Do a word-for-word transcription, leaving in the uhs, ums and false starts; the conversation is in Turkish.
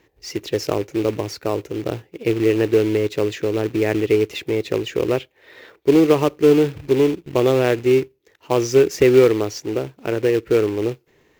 stres altında, baskı altında evlerine dönmeye çalışıyorlar, bir yerlere yetişmeye çalışıyorlar. Bunun rahatlığını, bunun bana verdiği hazzı seviyorum aslında. Arada yapıyorum bunu.